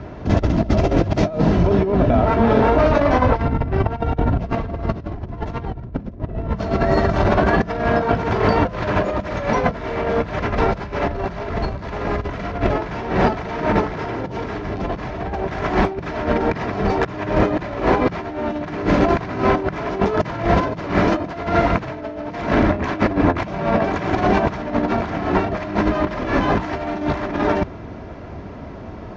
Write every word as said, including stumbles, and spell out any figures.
What are you on about?